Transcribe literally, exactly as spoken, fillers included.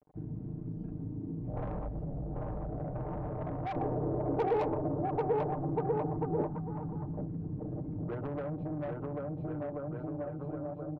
Battle engine, battle engine, battle engine, battle engine.